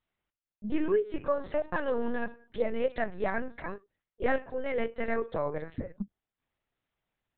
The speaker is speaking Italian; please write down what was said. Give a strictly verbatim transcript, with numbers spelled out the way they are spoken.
Di lui si conservano una pianeta bianca e alcune lettere autografe.